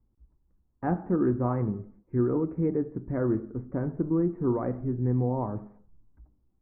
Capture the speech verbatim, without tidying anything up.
After resigning, he relocated to Paris ostensibly to write his memoirs.